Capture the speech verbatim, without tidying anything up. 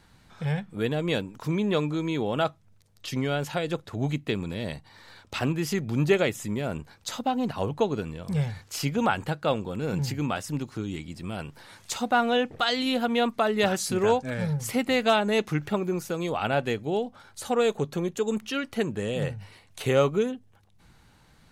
네? 왜냐하면 국민연금이 워낙 중요한 사회적 도구이기 때문에 반드시 문제가 있으면 처방이 나올 거거든요. 네. 지금 안타까운 거는 음. 지금 말씀도 그 얘기지만 처방을 빨리 하면 빨리 할수록 네. 세대 간의 불평등성이 완화되고 서로의 고통이 조금 줄 텐데 음. 개혁을